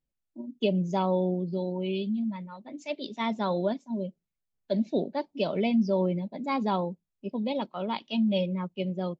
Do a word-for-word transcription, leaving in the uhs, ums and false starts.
kiềm dầu rồi nhưng mà nó vẫn sẽ bị ra dầu ấy, xong rồi phấn phủ các kiểu lên rồi nó vẫn ra dầu. Thì không biết là có loại kem nền nào kiềm dầu